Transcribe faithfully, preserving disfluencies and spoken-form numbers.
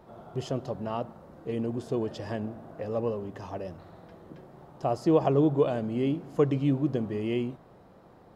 bishan tobnaad ee inagu soo wajahan ee labada wiil ka hadheen taasi waxa lagu go'aamiyay fadhigii ugu dambeeyay